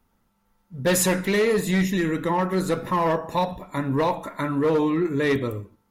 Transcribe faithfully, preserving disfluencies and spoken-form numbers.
Beserkley is usually regarded as a power pop and rock and roll label.